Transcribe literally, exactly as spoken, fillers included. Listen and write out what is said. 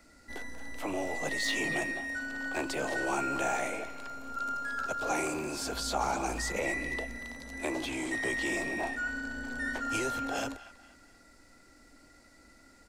from all that is human, until one day the plains of silence end and you begin. You have a purpose.